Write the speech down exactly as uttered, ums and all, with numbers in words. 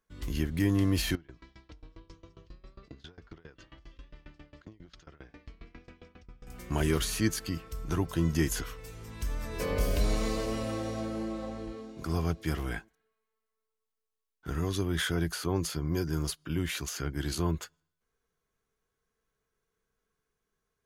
Евгений Мисюрин. Джек Ред. Книга вторая. Майор Сицкий, друг индейцев. Глава первая. Розовый шарик солнца медленно сплющился о горизонт.